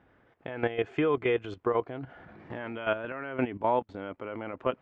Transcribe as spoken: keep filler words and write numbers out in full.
and the fuel gauge is broken, and uh, I don't have any bulbs in it, but I'm going to put